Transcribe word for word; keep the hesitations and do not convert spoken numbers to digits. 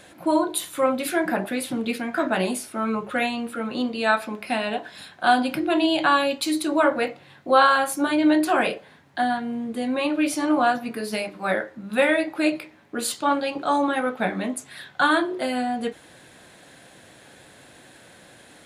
quotes from different countries, from different companies, from Ukraine, from India, from Canada. Uh, the company I chose to work with was Mynementory. Um, the main reason was because they were very quick responding all my requirements, and uh, the